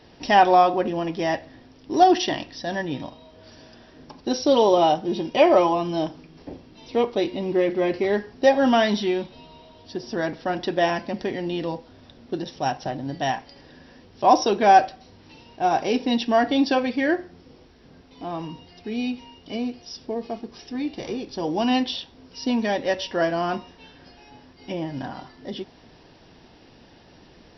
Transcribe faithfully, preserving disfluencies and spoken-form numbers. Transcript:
catalog, what do you want to get? Low shank, center needle. This little, uh, there's an arrow on the throat plate engraved right here. That reminds you to thread front to back and put your needle with this flat side in the back. I've also got uh, eighth inch markings over here. Um, three eighths, four, five, three to eight. So one inch seam guide etched right on. And uh, as you